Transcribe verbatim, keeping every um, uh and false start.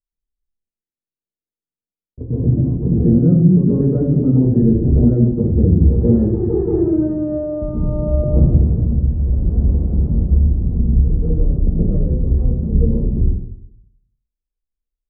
C'est lundi dans les bacs qui m'a demandé la session live sur Skype.